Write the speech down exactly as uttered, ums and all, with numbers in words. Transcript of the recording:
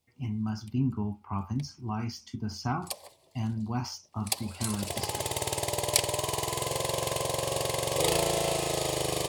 in Masvingo Province lies to the south and west of Buhera District.